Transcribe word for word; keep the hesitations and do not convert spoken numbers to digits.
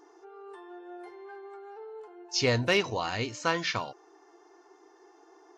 遣悲怀三首。